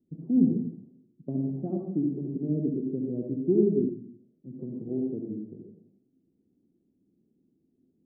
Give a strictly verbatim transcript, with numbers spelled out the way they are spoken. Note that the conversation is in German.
zu tun. Barmherzig und gnädig ist der Herr, geduldig und von großer Güte.